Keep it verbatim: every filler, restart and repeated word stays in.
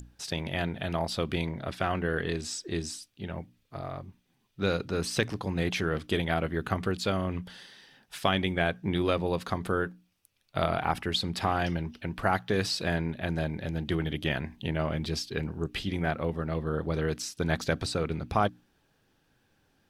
and and also being a founder is is you know uh, the the cyclical nature of getting out of your comfort zone, finding that new level of comfort uh, after some time and, and practice, and and then and then doing it again, you know, and just and repeating that over and over, whether it's the next episode in the pod.